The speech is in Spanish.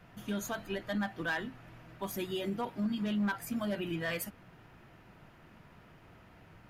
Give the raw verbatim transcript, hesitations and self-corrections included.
Prodigioso atleta natural, poseyendo un nivel máximo de habilidades acrobáticas.